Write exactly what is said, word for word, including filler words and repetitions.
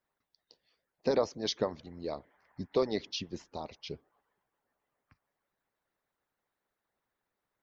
"Teraz mieszkam w nim ja i to niech ci wystarczy."